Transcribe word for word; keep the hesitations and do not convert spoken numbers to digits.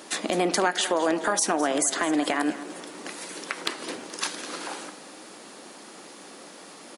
in intellectual and personal ways time and again.